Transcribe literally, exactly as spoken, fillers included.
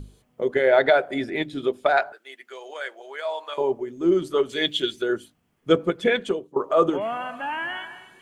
Okay, I got these inches of fat that need to go away. Well, we all know if we lose those inches, there's the potential for other